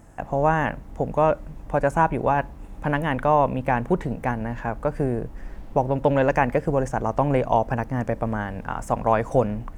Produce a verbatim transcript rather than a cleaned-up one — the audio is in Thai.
เพราะว่าผมก็พอจะทราบอยู่ว่าพนักงานก็มีการพูดถึงกันนะครับก็คือบอกตรงๆเลยละกันก็คือบริษัทเราต้องเลย์ออฟพนักงานไปประมาณสองร้อยคน